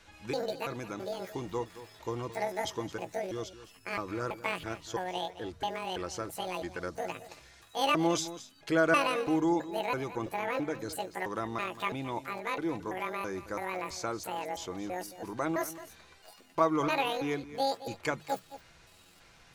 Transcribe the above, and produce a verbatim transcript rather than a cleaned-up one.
dedicarme también, junto con otros dos contertulios, a hablar sobre el tema de la salsa y la literatura. Éramos Clara Puru de Radio Contrabanda, que es el programa Camino al Barrio, un programa dedicado a la salsa y a los sonidos urbanos. Pablo Lariel y Cat